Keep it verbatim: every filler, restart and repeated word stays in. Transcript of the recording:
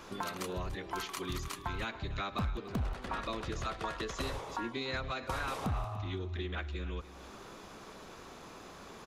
Dando ordem pros polícia que vim aqui acabar com tudo. Nada onde isso acontecer, se vier vai ganhar. Que o crime aqui no